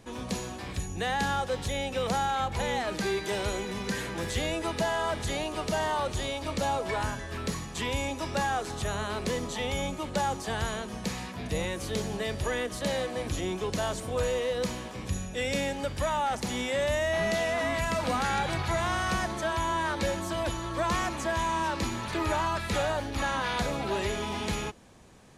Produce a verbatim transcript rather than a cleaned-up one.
Now the jingle hop has begun. Well, jingle bell, jingle bell, jingle bell rock. Jingle bells chiming, jingle bell time. Dancing and prancing in Jingle Bell Square. In the frosty air, what a bright time. It's a bright time to rock the night away.